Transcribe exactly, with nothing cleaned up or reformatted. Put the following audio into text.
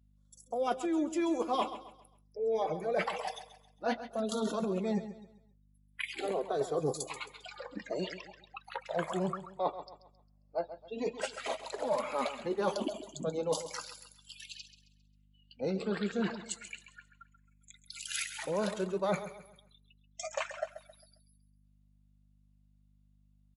哇，追雾追雾哈！哇，很漂亮。来，放进小桶里面，刚好带小桶。哎，高空啊，来进去。哇哈，没掉，放进入。哎，这是这里。哦，珍珠板。